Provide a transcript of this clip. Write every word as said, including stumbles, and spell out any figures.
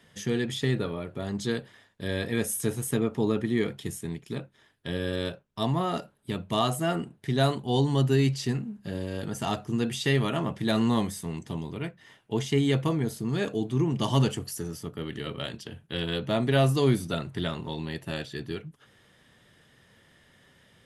Şöyle bir şey de var. Bence e, evet strese sebep olabiliyor kesinlikle. E, ama ya bazen plan olmadığı için e, mesela aklında bir şey var ama planlamamışsın onu tam olarak. O şeyi yapamıyorsun ve o durum daha da çok strese sokabiliyor bence. E, ben biraz da o yüzden planlı olmayı tercih ediyorum.